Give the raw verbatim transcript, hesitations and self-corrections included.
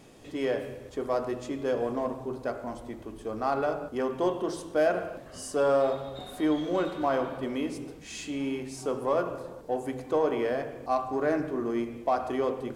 Știe ce va decide onor Curtea Constituțională. Eu totuși sper să fiu mult mai optimist și să văd o victorie a curentului patriotic